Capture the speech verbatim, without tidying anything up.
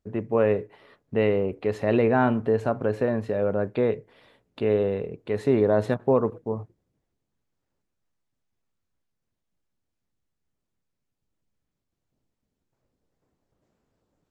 tipo de, de que sea elegante esa presencia, de verdad que, que, que sí, gracias por, por-